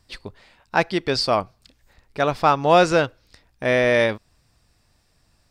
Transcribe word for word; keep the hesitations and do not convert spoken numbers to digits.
Aqui, pessoal, aquela famosa é,